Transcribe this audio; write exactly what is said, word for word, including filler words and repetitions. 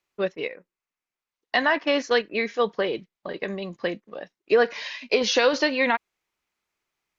with you. In that case, like you feel played, like I'm being played with. You like it shows that you're not